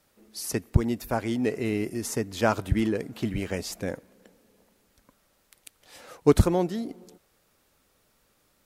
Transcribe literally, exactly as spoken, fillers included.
cette poignée de farine et cette jarre d'huile qui lui reste. Autrement dit,